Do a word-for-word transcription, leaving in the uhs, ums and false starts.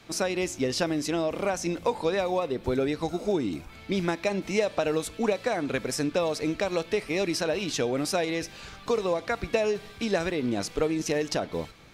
Buenos Aires y el ya mencionado Racing Ojo de Agua de Pueblo Viejo, Jujuy. Misma cantidad para los Huracán, representados en Carlos Tejedor y Saladillo, Buenos Aires, Córdoba Capital y Las Breñas, provincia del Chaco.